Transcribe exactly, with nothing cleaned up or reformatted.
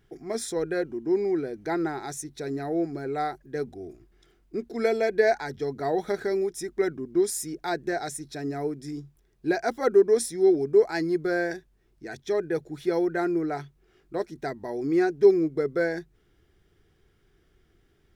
mesɔ ɖe ɖoɖonu le Ghana asitsanyawo me la ɖe go. Ŋkuléle ɖe adzɔgawo xexe ŋuti kple ɖoɖo si ade asitsanyawo dzi. Le eƒe ɖoɖo siwo wòɖo anyi be yeatsɔ ɖe kuxiawo ɖa nu la, Dɔkita Bawumia do ŋugbe be